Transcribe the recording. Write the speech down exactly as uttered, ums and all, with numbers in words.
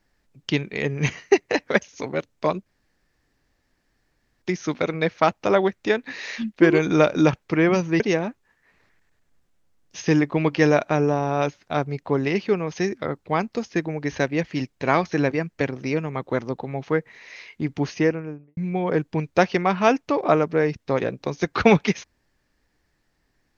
Que en- es súper tonto y súper nefasta la cuestión, pero en la- las pruebas de historia, se le como que a la, a las a mi colegio, no sé a cuántos, se como que se había filtrado, se le habían perdido, no me acuerdo cómo fue, y pusieron el mismo, el puntaje más alto a la prueba de historia. Entonces como que